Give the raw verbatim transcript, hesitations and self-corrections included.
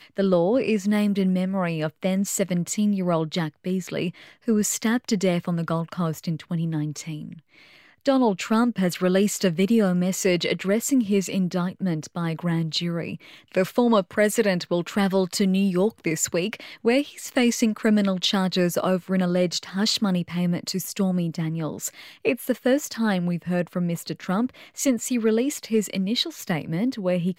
The law is named in memory of then seventeen-year-old Jack Beasley, who was stabbed to death on the Gold Coast in twenty nineteen. Donald Trump has released a video message addressing his indictment by a grand jury. The former president will travel to New York this week, where he's facing criminal charges over an alleged hush money payment to Stormy Daniels. It's the first time we've heard from Mister Trump since he released his initial statement where he